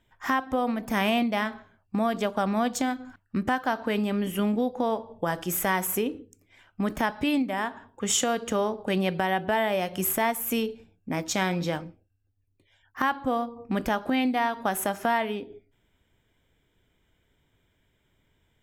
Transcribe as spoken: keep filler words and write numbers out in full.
Hapo mtaenda moja kwa moja mpaka kwenye mzunguko wa Kisasi. Mtapinda kushoto kwenye barabara ya Kisasi na Chanja. Hapo mtakwenda kwa safari